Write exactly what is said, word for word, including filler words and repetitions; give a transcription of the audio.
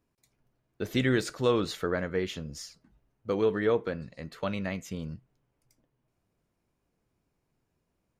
The theater is closed for renovations, but will reopen in twenty nineteen.